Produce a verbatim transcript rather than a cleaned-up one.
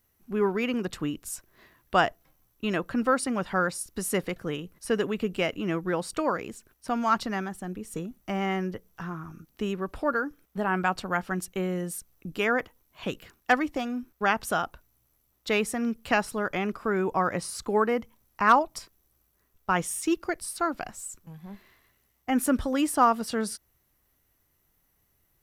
we were reading the tweets, but, you know, conversing with her specifically so that we could get, you know, real stories. So I'm watching M S N B C, and um, the reporter that I'm about to reference is Garrett Haake. Everything wraps up. Jason Kessler and crew are escorted out by Secret Service. Mm-hmm. And some police officers